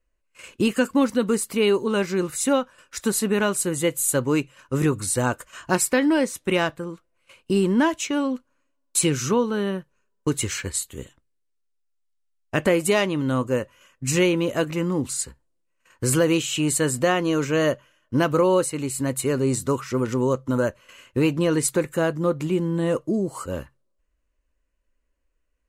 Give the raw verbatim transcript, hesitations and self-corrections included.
и как можно быстрее уложил все, что собирался взять с собой в рюкзак, остальное спрятал и начал тяжелое путешествие. Отойдя немного, Джейми оглянулся. Зловещие создания уже набросились на тело издохшего животного. Виднелось только одно длинное ухо.